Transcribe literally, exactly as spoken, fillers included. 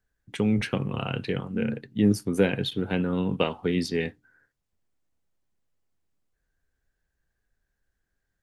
忠诚啊这样的因素在，是不是还能挽回一些？